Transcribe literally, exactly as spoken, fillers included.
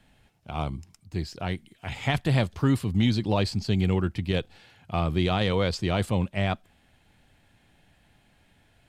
Um, this I, I have to have proof of music licensing in order to get uh, the iOS, the iPhone app